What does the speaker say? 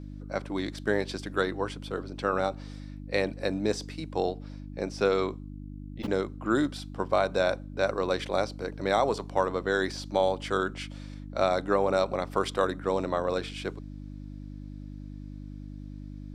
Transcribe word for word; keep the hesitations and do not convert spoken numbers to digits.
after we experience just a great worship service and turn around and, and miss people. And so, you know, groups provide that that relational aspect. I mean, I was a part of a very small church uh, growing up when I first started growing in my relationship with